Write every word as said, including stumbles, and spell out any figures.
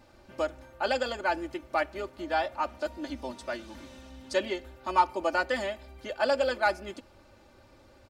पर अलग अलग राजनीतिक पार्टियों की राय आप तक नहीं पहुंच पाई होगी। चलिए हम आपको बताते हैं कि अलग अलग राजनीतिक